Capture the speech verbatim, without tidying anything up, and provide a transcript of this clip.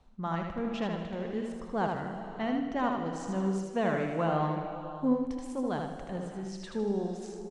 My progenitor is clever, and doubtless knows very well whom to select as his tools.